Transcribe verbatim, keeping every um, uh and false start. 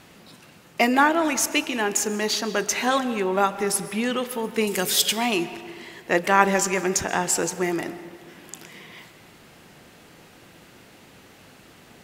And not only speaking on submission, but telling you about this beautiful thing of strength that God has given to us as women.